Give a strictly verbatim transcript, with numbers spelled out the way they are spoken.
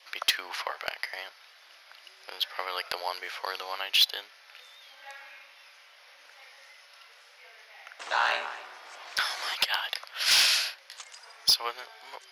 Be too far back, right? It was probably like the one before the one I just did. Nine. Oh my god. So what?